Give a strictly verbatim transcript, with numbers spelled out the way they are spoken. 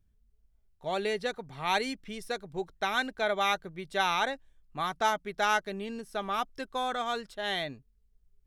कॉलेजक भारी फीसक भुगतान करबाक विचार माता पिताक निन्न समाप्त कऽ रहल छनि।